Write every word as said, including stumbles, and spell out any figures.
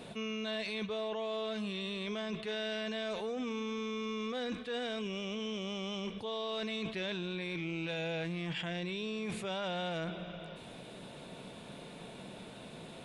إن إبراهيم كان أمة قانتا لله حنيفا